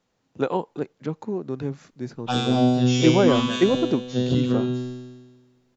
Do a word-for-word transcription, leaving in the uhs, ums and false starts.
Like oh like Jocko don't have this kind of thing one. Eh why ah? Eh what happen to Keith ah?